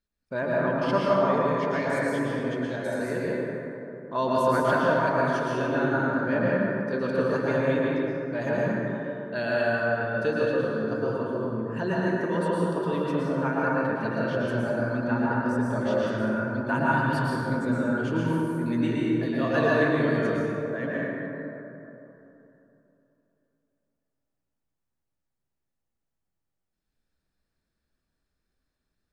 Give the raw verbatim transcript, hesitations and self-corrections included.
فاهم؟ او مش شرط قريبه، مش حاجه اساسيه، مش مش حاجه اساسيه. اه بس معاك شقه ومعاك شغلانه تمام تقدر تفتح بيها بيت. فاهم؟ آه تقدر ت- تاخد الخطوه دي. هل انت بقى وصلت الخطوه دي مثلا وانت عندك تلاتة وعشرين سنه، وانت عندك ستة وعشرين سنه، وانت عندك خمسة وتلاتين سنه؟ بشوف ان دي اللي هو الف ب كويسه. فاهم؟